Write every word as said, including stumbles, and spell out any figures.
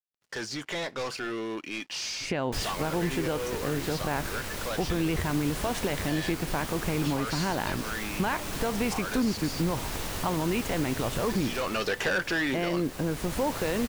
Because you can't go through each zelfs waarom ze dat uh, zo graag op hun lichaam willen vastleggen. En er zitten vaak ook hele mooie verhalen aan. Maar dat wist ik toen natuurlijk nog allemaal niet en mijn klas ook niet. En uh, vervolgens